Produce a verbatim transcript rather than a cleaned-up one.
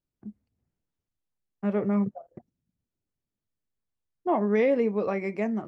I don't know. Not really, but like again, that's